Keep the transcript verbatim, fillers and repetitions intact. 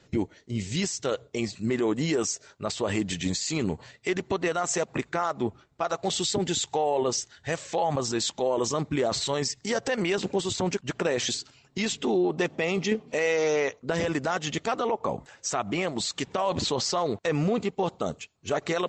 invista em melhorias na sua rede de ensino, ele poderá ser aplicado para a construção de escolas, reformas de escolas, ampliações e até mesmo construção de, de creches. Isto depende é, da realidade de cada local. Sabemos que tal absorção é muito importante, já que ela